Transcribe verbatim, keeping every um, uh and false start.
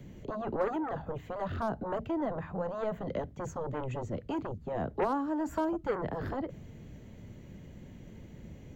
ويمنح الفلاحة مكانة محورية في الاقتصاد الجزائري. وعلى صعيد آخر